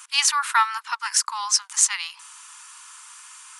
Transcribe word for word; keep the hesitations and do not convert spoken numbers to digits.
These were from the public schools of the city.